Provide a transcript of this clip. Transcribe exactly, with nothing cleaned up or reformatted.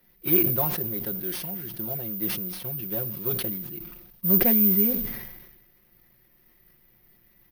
Et dans cette méthode de champ, justement, on a une définition du verbe vocaliser. Vocaliser,